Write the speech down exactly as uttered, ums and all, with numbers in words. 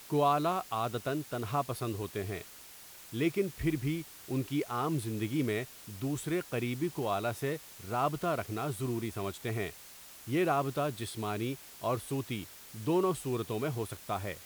Kuala عادتاً تنہا پسند ہوتے ہیں، لیکن پھر بھی ان کی عام زندگی میں دوسرے قریبی کوالا سے رابطہ رکھنا ضروری سمجھتے ہیں، یہ رابطہ جسمانی اور صوتی دونوں صورتوں میں ہو سکتا ہے۔